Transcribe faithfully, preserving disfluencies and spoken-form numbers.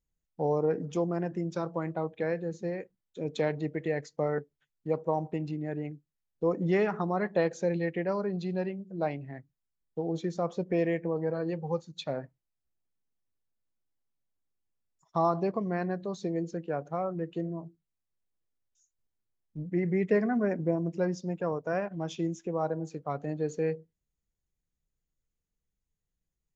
और जो मैंने तीन चार पॉइंट आउट किया है, जैसे चैट जीपीटी एक्सपर्ट या प्रॉम्प्ट इंजीनियरिंग, तो ये हमारे टैक्स से रिलेटेड है और इंजीनियरिंग लाइन है, तो उस हिसाब से पे रेट वगैरह ये बहुत अच्छा है। हाँ देखो, मैंने तो सिविल से किया था, लेकिन बी बीटेक ना मैं- मैं- मतलब इसमें क्या होता है, मशीन्स के बारे में सिखाते हैं जैसे।